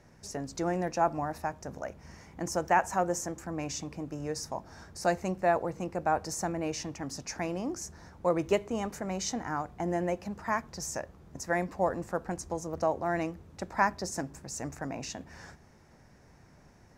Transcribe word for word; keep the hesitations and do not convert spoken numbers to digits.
doing their job more effectively. And so that's how this information can be useful. So I think that we're thinking about dissemination in terms of trainings, where we get the information out and then they can practice it. It's very important for principles of adult learning to practice this information.